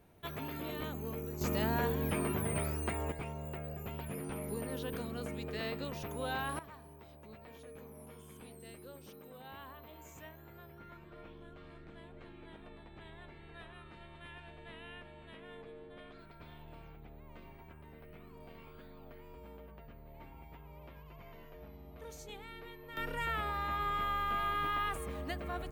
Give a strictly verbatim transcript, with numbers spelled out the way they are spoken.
Miało być tak. Płynę rzeką rozbitego szkła. Płynę rzeką rozbitego szkła. Rośniemy na raz. Na dwa